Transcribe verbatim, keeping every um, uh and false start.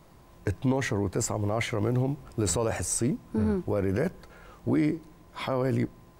اتناشر وتسعة من عشرة منهم لصالح الصين واردات، وحوالي